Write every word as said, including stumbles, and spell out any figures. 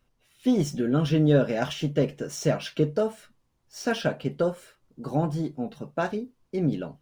Fils de l'ingénieur et architecte Serge Kettoff, Sacha Kettoff grandit entre Paris et Milan.